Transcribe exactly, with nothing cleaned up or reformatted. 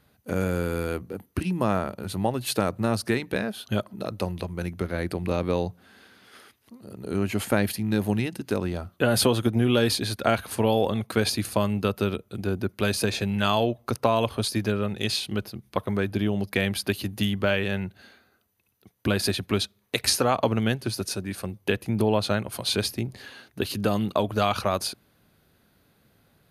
uh, prima zijn mannetje staat naast Game Pass, ja. nou, dan, dan ben ik bereid om daar wel een eurotje of vijftien voor neer te tellen, ja. Ja, en zoals ik het nu lees, is het eigenlijk vooral een kwestie van dat er de, de PlayStation Now catalogus die er dan is met pak een beetje driehonderd games, dat je die bij een PlayStation Plus extra abonnement, dus dat zou die van dertien dollar zijn of van zestien, dat je dan ook daar gratis